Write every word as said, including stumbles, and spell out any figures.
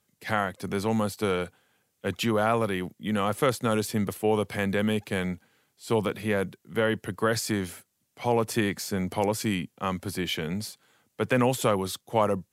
character. There's almost a, a duality. You know, I first noticed him before the pandemic and saw that he had very progressive politics and policy um, positions, but then also was quite a